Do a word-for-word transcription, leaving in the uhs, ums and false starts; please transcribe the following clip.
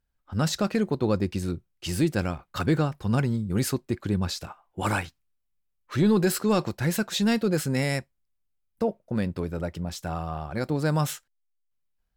話しかけることができず、気づいたら壁が隣に寄り添ってくれました。笑い。冬のデスクワーク対策しないとですね。とコメントをいただきました。ありがとうございます。